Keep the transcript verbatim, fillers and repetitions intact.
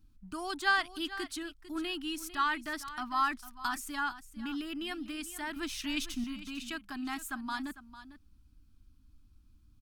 दो ज्हार इक च, उ'नें गी स्टारडस्ट अवार्ड्स आसेआ मिलेनियम दे सर्वश्रेश्ठ निर्देशक कन्नै सम्मानत